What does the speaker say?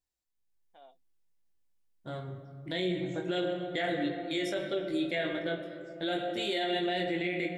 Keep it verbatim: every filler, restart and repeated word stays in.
हाँ। हाँ, नहीं मतलब यार, ये सब तो ठीक है, मतलब लगती है, मैं मैं रिलेट